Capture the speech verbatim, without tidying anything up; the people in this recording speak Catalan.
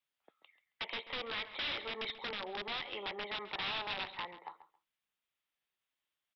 Aquesta imatge és la més coneguda i la més emprada de la santa.